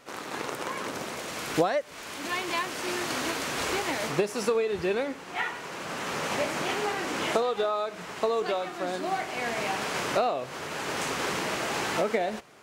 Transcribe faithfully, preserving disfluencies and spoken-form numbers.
What? We're going down to dinner. This is the way to dinner? Yeah. Hello, dog. Hello, it's dog like a friend. Resort area. Oh. Okay.